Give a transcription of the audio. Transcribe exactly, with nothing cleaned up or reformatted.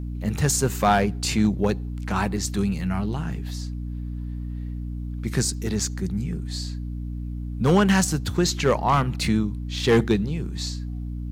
and testify to what God is doing in our lives. Because it is good news. No one has to twist your arm to share good news.